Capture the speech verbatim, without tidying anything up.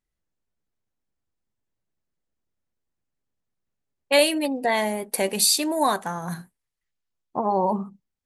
게임인데 되게 심오하다. 어,